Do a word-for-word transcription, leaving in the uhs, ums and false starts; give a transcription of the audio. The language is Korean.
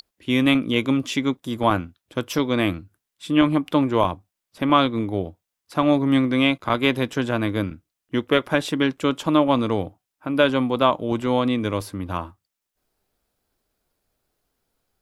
비은행 예금취급기관, 저축은행, 신용협동조합, 새마을금고, 상호금융 등의 가계대출 잔액은 육백팔십일조 천억 원으로 한 달 전보다 오조 원이 늘었습니다.